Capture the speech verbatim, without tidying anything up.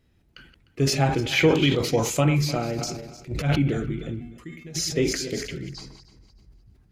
This happened shortly before Funny Cide's Kentucky Derby and Preakness Stakes victories.